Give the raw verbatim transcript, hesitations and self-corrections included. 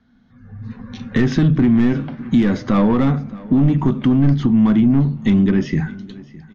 Es el primer y hasta ahora único túnel submarino en Grecia.